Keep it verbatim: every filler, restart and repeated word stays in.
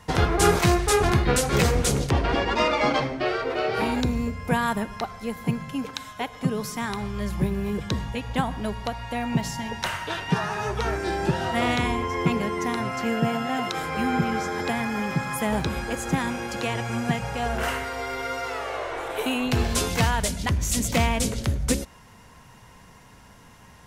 Hey, brother, what you thinking? That doodle sound is ringing. They don't know what they're missing. Let's hang out time to lay low. Your knees are bending, so it's time to get up and let go. Hey, got it nice and steady.